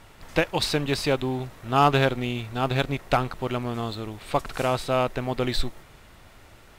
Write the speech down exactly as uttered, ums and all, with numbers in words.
T osemdesiat, nádherný, nádherný tank podľa môjho názoru. Fakt krása, tie modely sú